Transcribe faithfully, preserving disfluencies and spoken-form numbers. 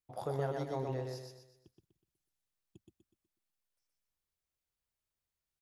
Première ligue anglaise.